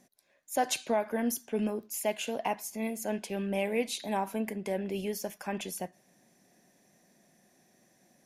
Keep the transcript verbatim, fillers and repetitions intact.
Such programs promote sexual abstinence until marriage and often condemn the use of contraceptives.